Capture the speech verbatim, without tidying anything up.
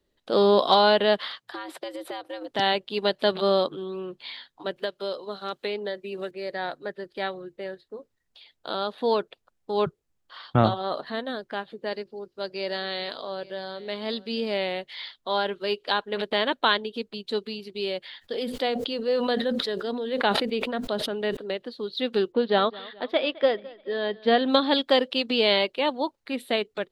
तो और खासकर जैसे आपने बताया कि मतलब अम, मतलब वहां पे नदी वगैरह मतलब क्या बोलते हैं उसको, अ, फोर्ट फोर्ट हाँ। अ, है ना, काफी सारे फोर्ट वगैरह हैं और अ, महल भी है। और वही आपने बताया ना पानी के बीचों बीच भी है। तो इस टाइप की वे मतलब जगह मुझे काफी देखना पसंद है, तो मैं तो सोच रही हूँ बिल्कुल जाऊं। अच्छा, एक अ, जल महल करके भी है क्या, वो किस साइड